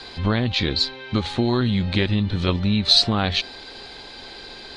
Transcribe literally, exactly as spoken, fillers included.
branches, before you get into the leaf slash